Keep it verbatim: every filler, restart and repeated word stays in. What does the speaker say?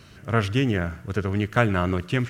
рождение, вот это уникально, оно тем,